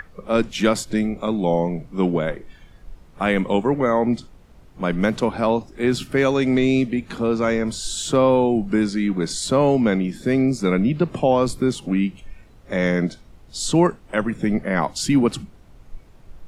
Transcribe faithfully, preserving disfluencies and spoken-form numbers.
adjusting along the way. I am overwhelmed. My mental health is failing me because I am so busy with so many things that I need to pause this week and sort everything out. See what's